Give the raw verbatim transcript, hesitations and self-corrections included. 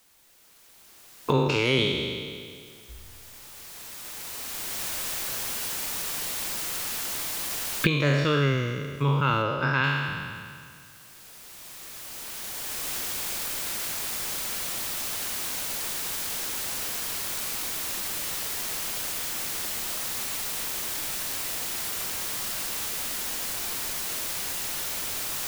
Ok. Pinta azul mojado. Ajá.